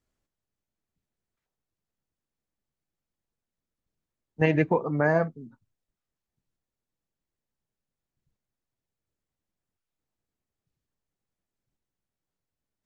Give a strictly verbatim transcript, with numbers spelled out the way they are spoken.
नहीं देखो मैं,